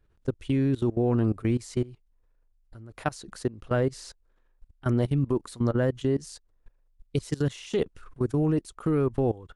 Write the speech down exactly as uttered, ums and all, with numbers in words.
The pews are worn and greasy, and the cassocks in place, and the hymn books on the ledges. It is a ship with all its crew aboard,